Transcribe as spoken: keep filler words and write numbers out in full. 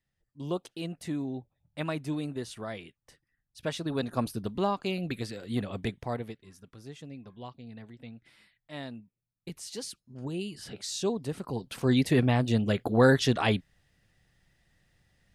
look into, am I doing this right? Especially when it comes to the blocking, because uh, you know, a big part of it is the positioning, the blocking, and everything. And it's just ways like so difficult for you to imagine like where should I